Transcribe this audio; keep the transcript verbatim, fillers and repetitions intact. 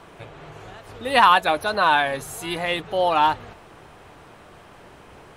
呢下就真係士氣波啦！